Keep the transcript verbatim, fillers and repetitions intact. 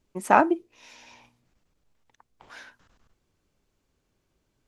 sabe?